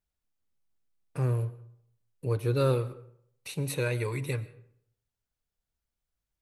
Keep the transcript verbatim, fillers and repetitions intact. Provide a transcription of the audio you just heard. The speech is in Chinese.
嗯，我觉得听起来有一点